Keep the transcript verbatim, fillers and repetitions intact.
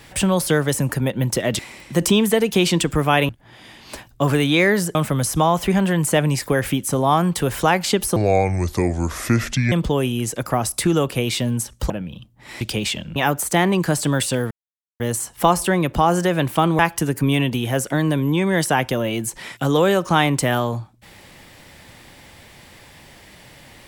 exceptional service and commitment to education. The team's dedication to providing over the years, from a small three hundred seventy square feet salon to a flagship salon with over fifty employees across two locations, education, outstanding customer service, fostering a positive and fun back to the community has earned them numerous accolades, a loyal clientele,